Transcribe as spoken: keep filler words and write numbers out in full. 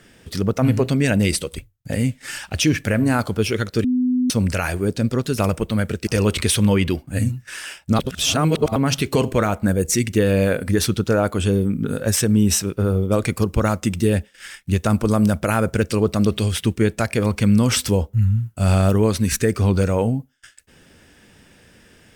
Lebo tam mm. je potom miera neistoty. Hej? A či už pre mňa, ako pre človeka, ktorý som drivuje ten proces, ale potom aj pre tie loďke so mnou idú. Hej? No a máš tie korporátne veci, kde, kde sú to teda akože es em es, veľké korporáty, kde, kde tam podľa mňa práve preto, lebo tam do toho vstupuje také veľké množstvo mm-hmm. rôznych stakeholderov,